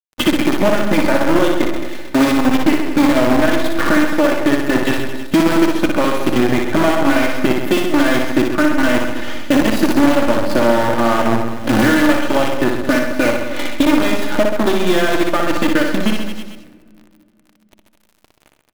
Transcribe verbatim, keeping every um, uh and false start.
One of the things I really get when we get, you know, nice prints like this that just do what it's supposed to do. They come out nice, they fit nice, they print nice, and this is one of them. So um, I very much like this print. So anyways, hopefully uh, you found this interesting.